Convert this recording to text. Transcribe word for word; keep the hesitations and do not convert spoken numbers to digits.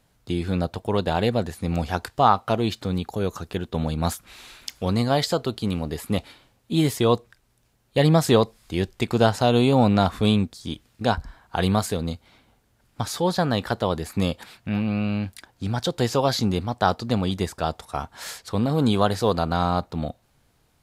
っていう風なところであればですね、もう ひゃくパーセント 明るい人に声をかけると思います。お願いした時にもですね、いいですよ、やりますよって言ってくださるような雰囲気がありますよね。まあそうじゃない方はですね、うーん、今ちょっと忙しいんでまた後でもいいですかとか、そんな風に言われそうだなぁとも